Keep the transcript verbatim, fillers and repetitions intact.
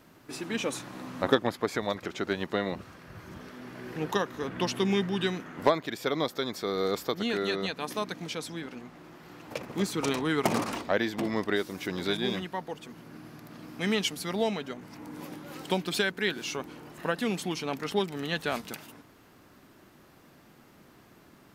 Себе сейчас? А как мы спасем анкер? Что-то я не пойму. Ну как, то, что мы будем... В анкере все равно останется остаток... Нет, нет, нет, остаток мы сейчас вывернем. Высверлим, вывернем. А резьбу мы при этом что, не заденем? Резьбу мы не попортим. Мы меньшим сверлом идем. В том-то вся и прелесть, что в противном случае нам пришлось бы менять анкер.